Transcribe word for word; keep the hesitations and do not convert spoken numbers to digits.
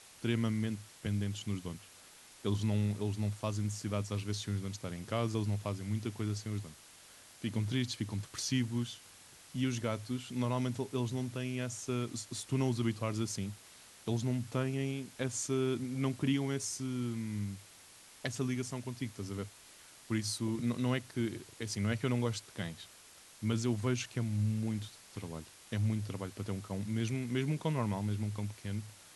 extremamente dependentes nos donos. Eles não, eles não fazem necessidades às vezes sem os donos estarem em casa, eles não fazem muita coisa sem os donos. Ficam tristes, ficam depressivos. E os gatos, normalmente eles não têm essa... Se tu não os habituares assim, eles não têm essa... Não criam esse, essa ligação contigo, estás a ver? Por isso, não, não é que... É assim, não é que eu não gosto de cães, mas eu vejo que é muito trabalho. É muito trabalho para ter um cão. Mesmo, mesmo um cão normal, mesmo um cão pequeno,